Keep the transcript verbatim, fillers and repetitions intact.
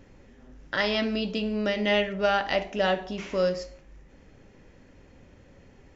I am meeting Minerva at Clarke Quay first.